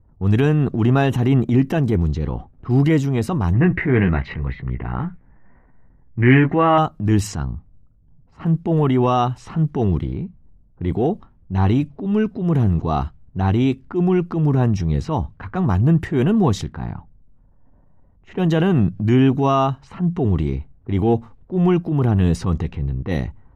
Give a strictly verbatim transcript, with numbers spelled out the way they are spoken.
오늘은 우리말 달인 일 단계 문제로 두 개 중에서 맞는 표현을 맞히는 것입니다. 늘과 늘상, 산봉우리와 산봉우리, 그리고 날이 꾸물꾸물한과 날이 끄물끄물한 중에서 각각 맞는 표현은 무엇일까요? 출연자는 늘과 산봉우리, 그리고 꾸물꾸물한을 선택했는데